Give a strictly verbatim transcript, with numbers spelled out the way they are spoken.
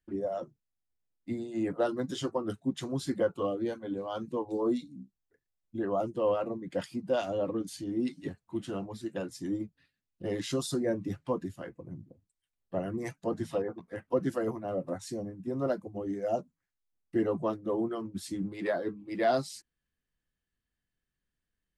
Y realmente yo cuando escucho música todavía me levanto, voy, levanto, agarro mi cajita, agarro el C D y escucho la música del C D. Eh, yo soy anti-Spotify, por ejemplo. Para mí Spotify, Spotify es una aberración. Entiendo la comodidad, pero cuando uno, si mira, mirás